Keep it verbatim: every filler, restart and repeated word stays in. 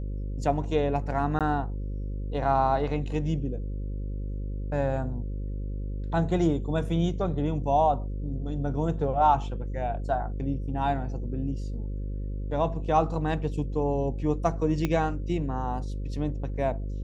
diciamo che la trama era, era incredibile. Eh, anche lì, come è finito, anche lì un po' il magone te lo lascia, perché cioè, anche lì il finale non è stato bellissimo. Però più che altro a me è piaciuto più Attacco dei Giganti, ma semplicemente perché